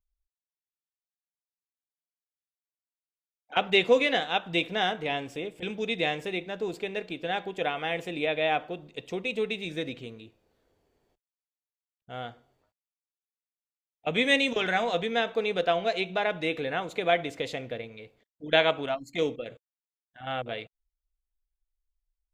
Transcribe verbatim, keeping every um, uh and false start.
आप देखोगे ना, आप देखना ध्यान से, फिल्म पूरी ध्यान से देखना, तो उसके अंदर कितना कुछ रामायण से लिया गया है, आपको छोटी छोटी चीजें दिखेंगी। हाँ। अभी मैं नहीं बोल रहा हूँ, अभी मैं आपको नहीं बताऊंगा, एक बार आप देख लेना, उसके बाद डिस्कशन करेंगे पूरा का पूरा उसके ऊपर। हाँ भाई।